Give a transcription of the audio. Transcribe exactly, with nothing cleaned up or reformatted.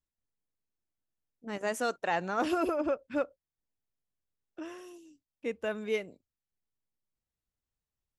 No, esa es otra, ¿no? Que también.